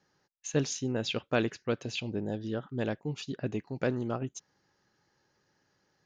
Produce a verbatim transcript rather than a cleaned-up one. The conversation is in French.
Celle-ci n'assure pas l'exploitation des navires mais la confie à des compagnies maritimes.